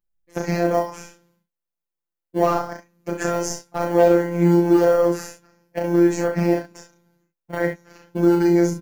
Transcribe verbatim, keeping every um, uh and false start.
Get off. Why? Because I'd rather you live and lose your hand. Right? Living is